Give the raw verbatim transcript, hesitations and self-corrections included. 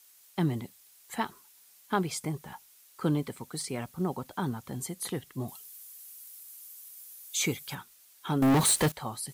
En minut, fem. Han visste inte, kunde inte fokusera på något annat än sitt slutmål. Kyrkan. Han måste ta sig